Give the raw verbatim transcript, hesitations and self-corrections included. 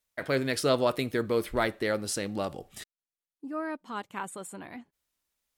Play the next level. I think they're both right there on the same level. You're a podcast listener.